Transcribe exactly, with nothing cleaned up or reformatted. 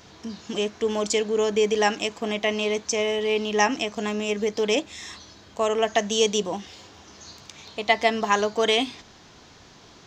একটু মরিচের গুঁড়ো দিয়ে দিলাম। এখন এটা নেড়ে চেড়ে নিলাম। এখন আমি এর ভেতরে করলাটা দিয়ে দিব। এটাকে আমি ভালো করে